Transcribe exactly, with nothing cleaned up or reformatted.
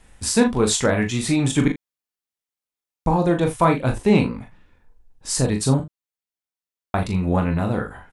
The simplest strategy seems to be bother to fight a thing, set its own fighting one another.